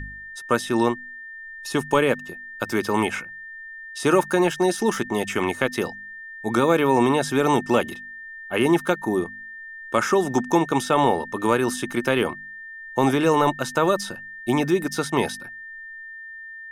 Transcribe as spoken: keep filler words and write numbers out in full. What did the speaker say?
— спросил он. «Все в порядке», — ответил Миша. Серов, конечно, и слушать ни о чем не хотел. Уговаривал меня свернуть лагерь. А я ни в какую. Пошел в губком комсомола, поговорил с секретарем. Он велел нам оставаться и не двигаться с места.